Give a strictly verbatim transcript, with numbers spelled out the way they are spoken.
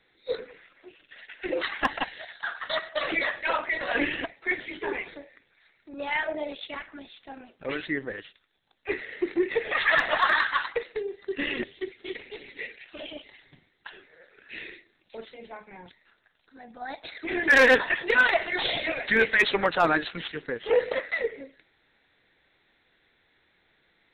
Yeah, I'm gonna shock my stomach. I want to see your face. What's your talking about? My butt. Do it! Do it! Do the face one more time. I just want to see your face.